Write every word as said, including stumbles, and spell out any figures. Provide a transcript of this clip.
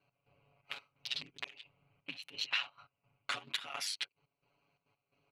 Ich liebe dich. Ich dich auch. Kontrast.